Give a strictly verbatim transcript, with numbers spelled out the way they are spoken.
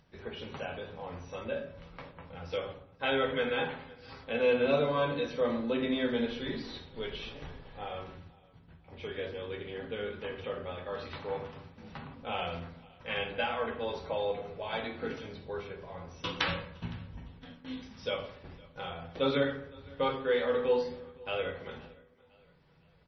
the Christian Sabbath on Sunday. Uh, so, highly recommend that. And then another one is from Ligonier Ministries, which um, I'm sure you guys know Ligonier. They're, they were started by like R C Sproul. Um, and that article is called "Why Do Christians Worship on Sunday?" So, uh, those are both great articles. Highly recommend.